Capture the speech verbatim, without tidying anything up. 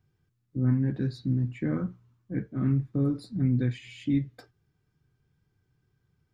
When it is mature, it unfurls in the sheath.